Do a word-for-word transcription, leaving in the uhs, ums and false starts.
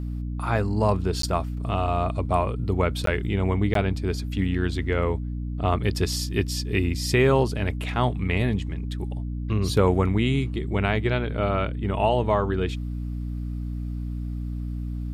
I love this stuff uh, about the website. You know, when we got into this a few years ago, um, it's a it's a sales and account management tool. Mm. So when we get, when I get on, uh, you know, all of our relationships.